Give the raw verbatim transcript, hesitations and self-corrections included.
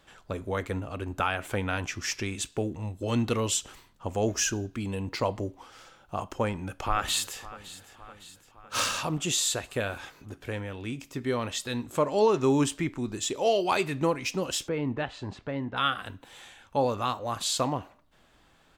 like Wigan are in dire financial straits. Bolton Wanderers have also been in trouble at a point in the past. I'm just sick of the Premier League, to be honest. And for all of those people that say, oh, why did Norwich not spend this and spend that and all of that last summer?